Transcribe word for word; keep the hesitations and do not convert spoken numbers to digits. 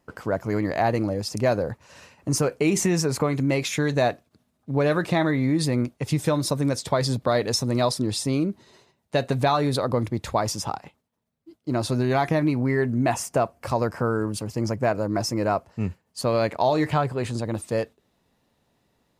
correctly when you're adding layers together. And so ACES is going to make sure that whatever camera you're using, if you film something that's twice as bright as something else in your scene, that the values are going to be twice as high. You know, so they're not going to have any weird messed up color curves or things like that that are messing it up. Mm. So like all your calculations are going to fit